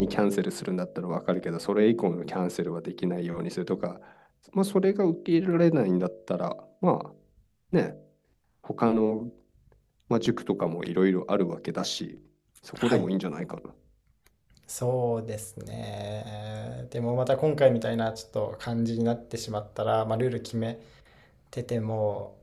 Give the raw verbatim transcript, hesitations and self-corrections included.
キャンセルするんだったら分かるけど、それ以降のキャンセルはできないようにするとか、まあ、それが受け入れられないんだったら、まあね、他の、まあ、塾とかもいろいろあるわけだし、そこでもいいんじゃないかな。はい、そうですね。でもまた今回みたいなちょっと感じになってしまったら、まあ、ルール決めてても、